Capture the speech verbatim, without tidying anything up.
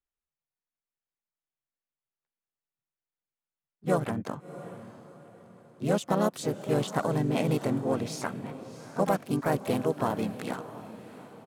Johdanto. Jospa lapset, joista olemme eniten huolissamme, ovatkin kaikkein lupaavimpia.